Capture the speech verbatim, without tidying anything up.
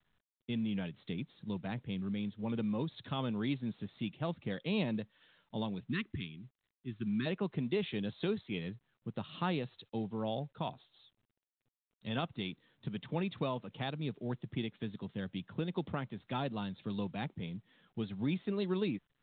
In the United States, low back pain remains one of the most common reasons to seek health care, and, along with neck pain, is the medical condition associated with the highest overall costs. An update to the twenty twelve Academy of Orthopedic Physical Therapy Clinical Practice Guidelines for Low Back Pain was recently released